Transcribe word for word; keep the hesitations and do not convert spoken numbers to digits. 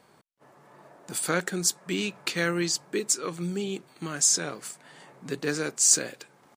"The falcon's beak carries bits of me myself," the desert said.